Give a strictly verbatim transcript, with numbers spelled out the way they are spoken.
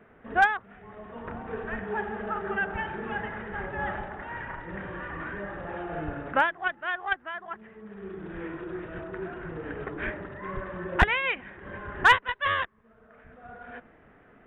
Sors. Va à droite, va à droite, va à droite. Allez. Ah, papa.